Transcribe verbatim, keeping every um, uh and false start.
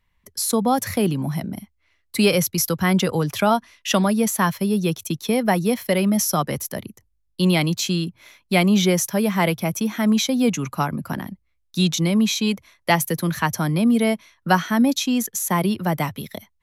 ثبات خیلی مهمه. توی اس بیست و پنج اولترا شما یه صفحه یک تیکه و یه فریم ثابت دارید. این یعنی چی؟ یعنی ژست‌های حرکتی همیشه یه جور کار میکنن. گیج نمیشید، دستتون خطا نمیره و همه چیز سریع و دقیقه.